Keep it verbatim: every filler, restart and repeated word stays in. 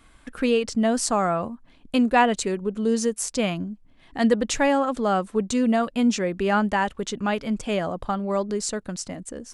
create no sorrow, ingratitude would lose its sting, and the betrayal of love would do no injury beyond that which it might entail upon worldly circumstances.